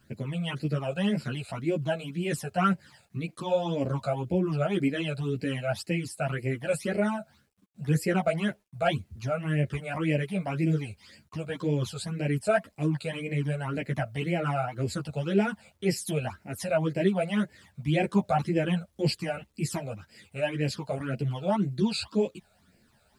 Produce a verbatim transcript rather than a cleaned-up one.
Ekomin hartuta dauden, Jalifa Diop, Dani Diez eta Niko Rocabopoulos gabe bidaiatu dute gasteiztarrek Greziarra, Greziara, baina bai, Joan Peñarroiarekin badirudi klubeko zuzendaritzak aulkian egin nahi duen aldaketa berehala gauzatuko dela, ez duela atzera bueltarik, baina biharko partidaren ostean izango da. Hedabide askok aurreratu moduan, Dusko